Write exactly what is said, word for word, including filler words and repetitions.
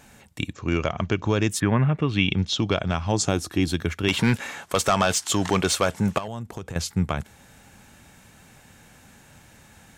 Die frühere Ampelkoalition hatte sie im Zuge einer Haushaltskrise gestrichen, was damals zu bundesweiten Bauernprotesten bei